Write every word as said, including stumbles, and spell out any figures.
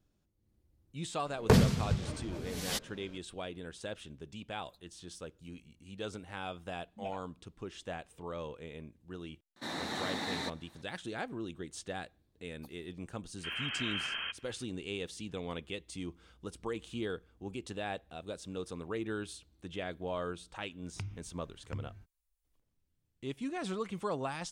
You saw that with Duck Hodges too, in that Tre'Davious White interception, the deep out. It's just like you he doesn't have that arm to push that throw and really drive things on defense. Actually, I have a really great stat, and it, it encompasses a few teams, especially in the A F C, that I want to get to. Let's break here. We'll get to that. I've got some notes on the Raiders, the Jaguars, Titans, and some others coming up. If you guys are looking for a last